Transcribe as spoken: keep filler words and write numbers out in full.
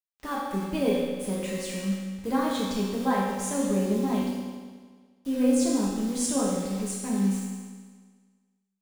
God forbid, said Tristram, that I should take the life of so brave a knight. He raised him up and restored him to his friends.